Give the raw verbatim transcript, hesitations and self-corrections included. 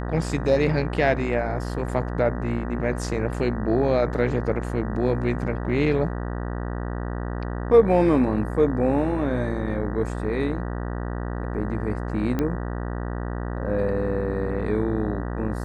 considera e ranquearia a sua faculdade de, de medicina? Foi boa, a trajetória foi boa, bem tranquila? Foi bom, meu mano. Foi bom. é, eu gostei. É bem divertido. É, eu